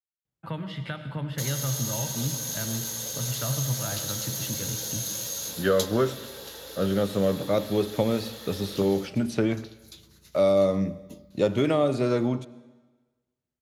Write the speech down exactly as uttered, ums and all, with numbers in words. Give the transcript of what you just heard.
Kommst, ich glaube, du kommst ja erst aus dem Norden. Ähm, was ist da so verbreitet an typischen Gerichten? Ja, Wurst. Also ganz normal Bratwurst, Pommes. Das ist so Schnitzel. Ähm, ja, Döner, sehr, sehr gut.